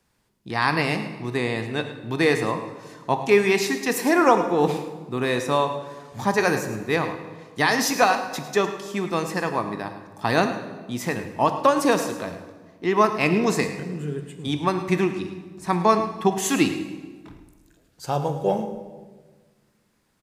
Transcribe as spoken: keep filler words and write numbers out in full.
얀의 무대에는, 무대에서 어깨 위에 실제 새를 얹고 노래해서 화제가 됐었는데요. 얀 씨가 직접 키우던 새라고 합니다. 과연 이 새는 어떤 새였을까요? 일 번 앵무새, 이 번 비둘기, 삼 번 독수리, 사 번 꿩.